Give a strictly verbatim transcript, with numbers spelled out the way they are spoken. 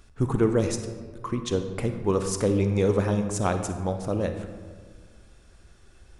Who could arrest a creature capable of scaling the overhanging sides of Mont Salève?